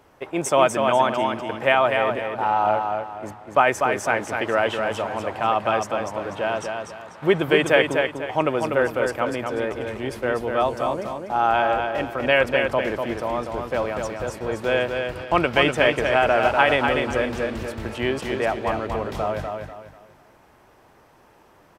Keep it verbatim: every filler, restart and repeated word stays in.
Inside, Inside the ninety, the powerhead uh, is basically the same configuration as a Honda car based on the Honda Jazz. With the V TEC, Honda was the very first company to introduce variable valve timing, uh, and from there it's been copied a few times, but fairly unsuccessfully there. Honda V TEC has had over eighteen million engines produced without one recorded failure.